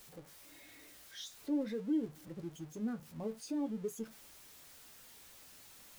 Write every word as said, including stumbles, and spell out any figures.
Что же вы, говорит лейтенант, молчали до сих пор?